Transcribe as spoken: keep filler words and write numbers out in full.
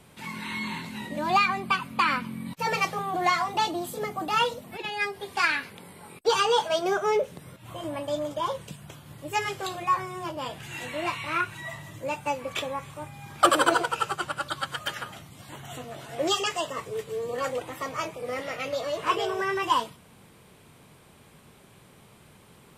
Lulaon tata. Sama na itong lulaon day, busy man ko day. Ano lang tika? Di ali, may noon. Yan, manday ni day. Isa man itong lulaon nga day. Nagula ka. Ulat tag-doktor ako. Unya na kay ka. Murag mo kasabaan kung mama ani oy. Adi mong mama day.